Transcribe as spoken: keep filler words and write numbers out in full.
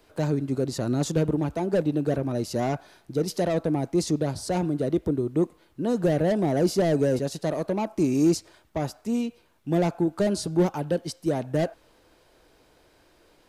kawin juga di sana, sudah berumah tangga di negara Malaysia, jadi secara otomatis sudah sah menjadi penduduk negara Malaysia guys. Ya, secara otomatis pasti melakukan sebuah adat istiadat